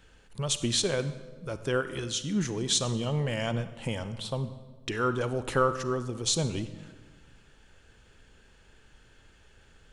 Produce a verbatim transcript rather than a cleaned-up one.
It must be said that there is usually some young man at hand, some daredevil character of the vicinity,